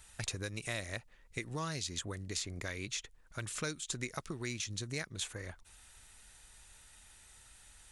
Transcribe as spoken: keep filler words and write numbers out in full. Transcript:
lighter than the air, it rises when disengaged and floats to the upper regions of the atmosphere.